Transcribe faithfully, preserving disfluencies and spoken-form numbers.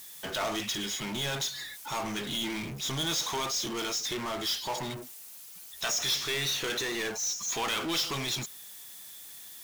David telefoniert, haben mit ihm zumindest kurz über das Thema gesprochen. Das Gespräch hört ihr jetzt vor der ursprünglichen